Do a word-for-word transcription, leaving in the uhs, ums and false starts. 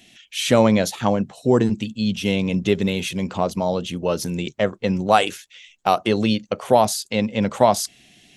showing us how important the I Ching and divination and cosmology was in the in life, uh, elite across in in across